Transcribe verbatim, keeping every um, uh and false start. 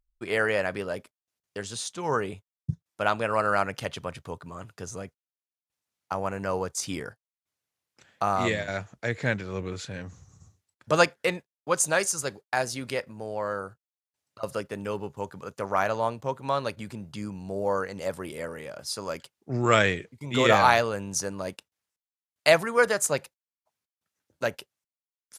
area and I'd be like, there's a story, but I'm going to run around and catch a bunch of Pokemon because, like, I want to know what's here. Um, yeah, I kind of did a little bit of the same. But, like, and what's nice is, like, as you get more of, like, the noble Pokemon, like, the ride-along Pokemon, like, you can do more in every area. So, like, right. You can go yeah. to islands and, like, everywhere that's, like, like,